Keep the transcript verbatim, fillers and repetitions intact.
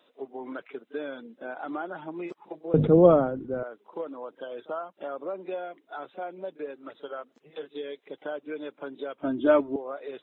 وبالمكردان أمانة هم وتوال كون وتعيسى الرنجة عشان نبي مثلا يرجع كتاجون بنجاب بنجاب وإيش